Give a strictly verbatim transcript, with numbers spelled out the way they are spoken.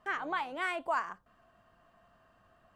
หาใหม่ง่ายกว่า